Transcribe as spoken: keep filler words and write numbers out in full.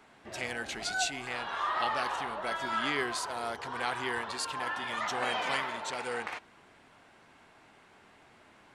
Tanner, Tracy Sheehan, all back through and back through the years, uh, coming out here and just connecting and enjoying playing with each other. And